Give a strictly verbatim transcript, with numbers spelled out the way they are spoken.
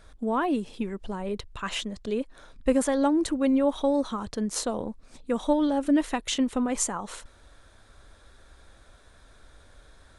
"Why?" he replied, passionately. "Because I long to win your whole heart and soul, your whole love and affection for myself."